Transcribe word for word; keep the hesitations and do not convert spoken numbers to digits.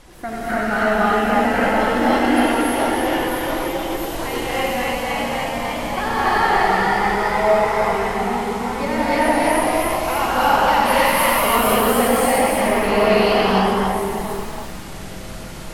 From, from